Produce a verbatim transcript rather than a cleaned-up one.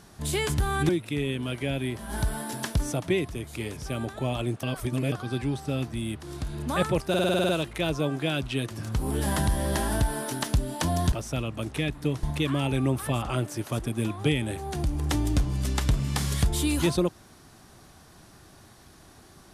Voi che magari sapete che siamo qua all'interno, non è la cosa giusta di è portare a casa un gadget, passare al banchetto, che male non fa, anzi fate del bene. Io sono